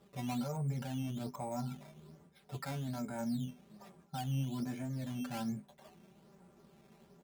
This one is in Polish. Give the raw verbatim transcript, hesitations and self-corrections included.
Pomagało bieganie dookoła, stukanie nogami, ani uderzenie rękami.